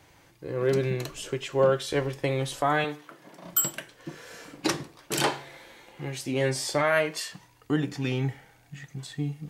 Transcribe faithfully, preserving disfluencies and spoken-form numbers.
The ribbon switch works, everything is fine. Here's the inside, really clean, as you can see.